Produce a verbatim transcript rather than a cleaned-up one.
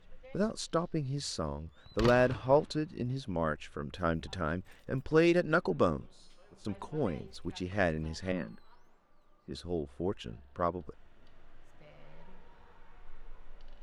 Without stopping his song, the lad halted in his march from time to time and played at knucklebones with some coins which he had in his hand. His whole fortune, probably.